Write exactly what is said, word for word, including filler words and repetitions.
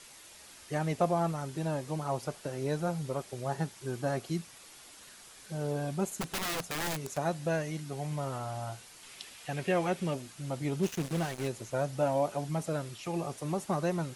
يعني طبعا عندنا جمعة وسبت أجازة، ده رقم واحد ده أكيد. آه، بس في ساعات ساعات بقى إيه اللي هم، يعني في أوقات ما ما بيرضوش يدونا أجازة ساعات بقى، أو أو مثلا الشغل، أصل المصنع دايما